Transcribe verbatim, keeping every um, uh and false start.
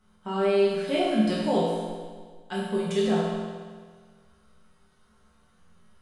I haven't a cough. I pointed out.